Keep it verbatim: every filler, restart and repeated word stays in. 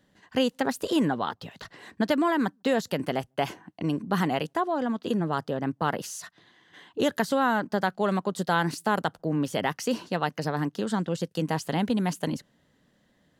riittävästi innovaatioita. No te molemmat työskentelette niin vähän eri tavoilla, mutta innovaatioiden parissa. Ilkka, sua tätä kuulemma kutsutaan startup-kummisedäksi ja vaikka sä vähän kiusaantuisitkin tästä lempinimestä, niin